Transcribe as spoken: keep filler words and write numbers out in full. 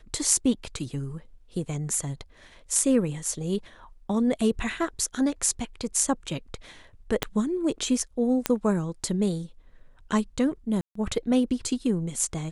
to speak to you," he then said, seriously, "on a perhaps unexpected subject, but one which is all the world to me. I don't know what it may be to you, Miss Day."